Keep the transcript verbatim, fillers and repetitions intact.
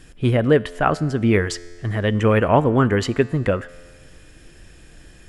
He had lived thousands of years and had enjoyed all the wonders he could think of.